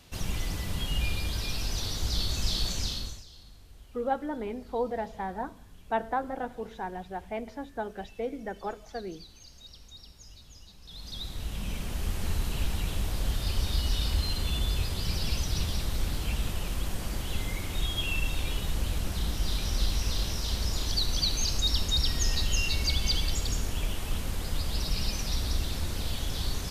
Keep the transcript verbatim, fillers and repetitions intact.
Probablement fou dreçada per tal de reforçar les defenses del castell de Cortsaví.